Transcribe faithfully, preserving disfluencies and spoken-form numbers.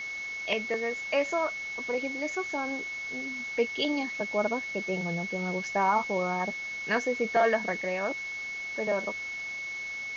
Entonces, eso, por ejemplo, esos son mm, pequeños recuerdos que tengo, ¿no? Que me gustaba jugar, no sé si todos los recreos, pero